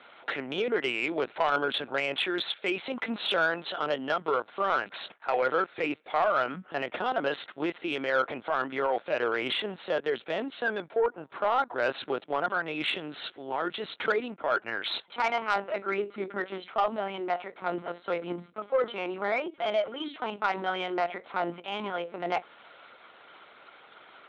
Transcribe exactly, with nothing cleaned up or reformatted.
community, with farmers and ranchers facing concerns on a number of fronts. However, Faith Parham, an economist with the American Farm Bureau Federation, said there's been some important progress with one of our nation's largest trading partners. China has agreed to purchase twelve million metric tons of soybeans before January, and at least twenty-five million metric tons annually for the next